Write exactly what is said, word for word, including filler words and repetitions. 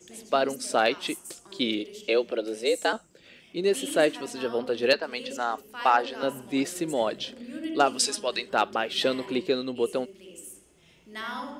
para um site que eu produzi, tá? E nesse site vocês já vão estar diretamente na página desse mod. Lá vocês podem estar baixando, clicando no botão